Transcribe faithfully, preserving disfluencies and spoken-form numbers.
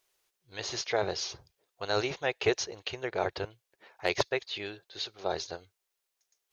Missus Travis, when I leave my kids in kindergarten, I expect you to supervise them.